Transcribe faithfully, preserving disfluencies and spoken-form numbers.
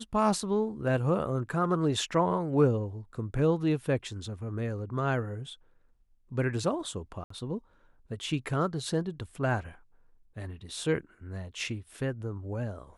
was possible that her uncommonly strong will compelled the affections of her male admirers, but it is also possible that she condescended to flatter, and it is certain that she fed them well.